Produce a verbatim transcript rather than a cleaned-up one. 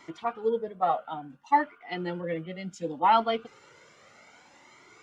to talk a little bit about um, the park, and then we're going to get into the wildlife.